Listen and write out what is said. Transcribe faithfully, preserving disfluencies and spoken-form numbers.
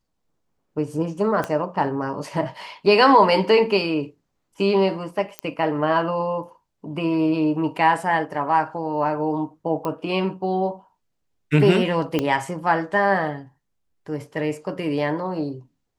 Pues sí, es demasiado calmado, o sea, llega un momento en que sí me gusta que esté calmado, de mi casa al trabajo hago un poco tiempo, Ujú. pero te hace falta tu estrés cotidiano y